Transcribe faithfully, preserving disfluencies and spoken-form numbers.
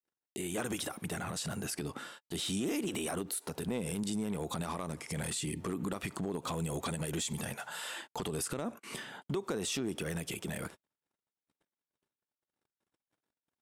えー、やるべきだみたいな話なんですけど、非営利でやるっつったってね、エンジニアにはお金払わなきゃいけないし、グラフィックボード買うにはお金がいるしみたいなことですから、どっかで収益は得なきゃいけないわけ。